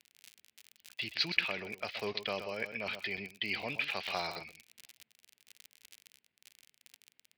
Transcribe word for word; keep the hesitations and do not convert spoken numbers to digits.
Die Zuteilung erfolgt dabei nach dem D'Hondt-Verfahren.